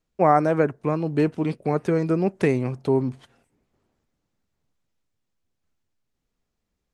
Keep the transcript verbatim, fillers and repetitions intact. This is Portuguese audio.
A, né, velho? Plano B, por enquanto, eu ainda não tenho. Tô